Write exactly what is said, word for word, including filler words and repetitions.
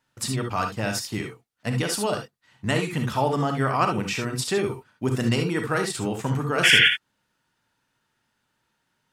in your podcast queue. And guess what? Now you can call them on your auto insurance too with the Name Your Price tool from Progressive.